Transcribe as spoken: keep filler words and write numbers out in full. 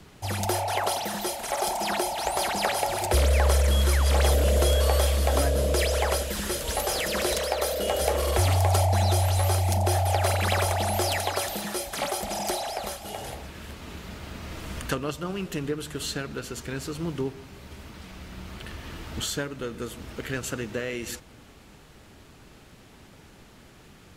Então nós não entendemos que o cérebro dessas crianças mudou. O cérebro da, da criança de dez,